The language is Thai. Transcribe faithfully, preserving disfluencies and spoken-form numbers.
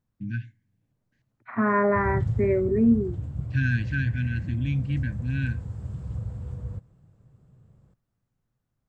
เห็นปะพาราเซลลิงใช่ใช่พาราเซลลิงที่แบบว่า